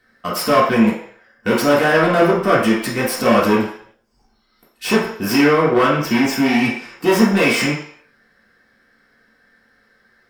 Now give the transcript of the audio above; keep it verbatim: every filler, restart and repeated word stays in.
Not stopping. Looks like I have another project to get started. Ship zero one three three, designation.